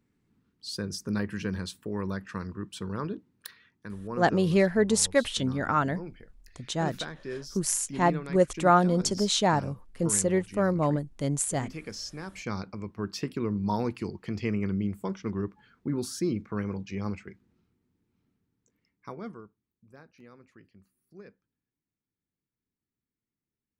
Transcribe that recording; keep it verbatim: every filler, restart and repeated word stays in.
since the nitrogen has four electron groups around it. And one Let me hear her description, Your Honor. The judge, who had withdrawn into the shadow, considered for a moment, then said, if we take a snapshot of a particular molecule containing an amine functional group, we will see pyramidal geometry. However, that geometry can flip